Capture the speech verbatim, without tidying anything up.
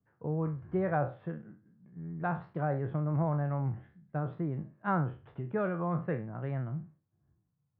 Och deras lastgrejer som de har när de dansar in. Annars tycker jag det var en fin arena.